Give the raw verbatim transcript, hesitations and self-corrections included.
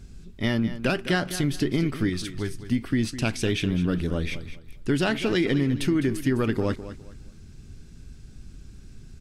And that gap seems to increase with decreased taxation and regulation. There's actually an intuitive theoretical